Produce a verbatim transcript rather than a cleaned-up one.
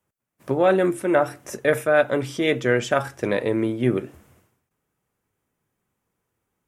Bhuailim fanacht ar feadh an chéidear seachtaine i mí Iúil.